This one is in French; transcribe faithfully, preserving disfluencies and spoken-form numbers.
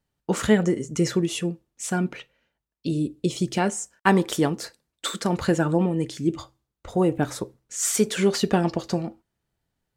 offrir des, des solutions simples et efficaces à mes clientes, tout en préservant mon équilibre pro et perso. C'est toujours super important